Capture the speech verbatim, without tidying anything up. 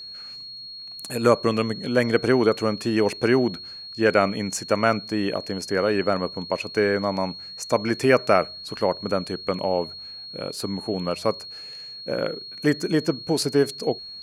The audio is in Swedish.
löper under en längre period, jag tror en tioårsperiod, ger den incitament i att investera i värmepumpar. Så att det är en annan stabilitet där såklart med den typen av eh, subventioner. Så att eh, lite, lite positivt och